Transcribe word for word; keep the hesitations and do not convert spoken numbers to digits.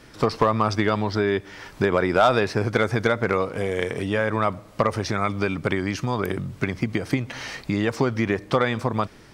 Estos programas, digamos, de, de variedades, etcétera, etcétera, pero eh, ella era una profesional del periodismo de principio a fin y ella fue directora informativa.